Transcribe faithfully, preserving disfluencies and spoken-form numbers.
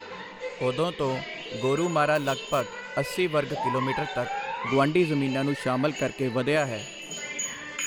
ਉਦੋਂ ਤੋਂ ਗੋਰੂਮਾਰਾ ਲਗਭਗ ਅੱਸੀ ਵਰਗ ਕਿਲੋਮੀਟਰ ਤੱਕ ਗੁਆਂਢੀ ਜ਼ਮੀਨਾਂ ਨੂੰ ਸ਼ਾਮਲ ਕਰਕੇ ਵਧਿਆ ਹੈ।